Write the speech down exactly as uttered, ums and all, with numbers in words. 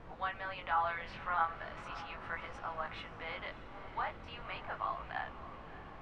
one million dollars from C T U for his election bid. What do you make of all of that?